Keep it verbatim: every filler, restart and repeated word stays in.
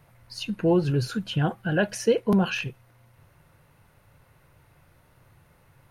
Suppose le soutien à l'accès au marché.